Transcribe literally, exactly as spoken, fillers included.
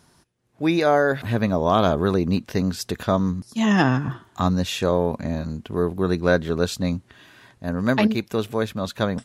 We are having a lot of really neat things to come yeah. on this show, and we're really glad you're listening. And remember, I, keep those voicemails coming.